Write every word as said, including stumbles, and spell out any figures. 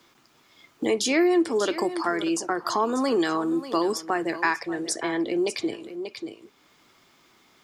Nigerian political parties are commonly known both by their acronyms and a nickname.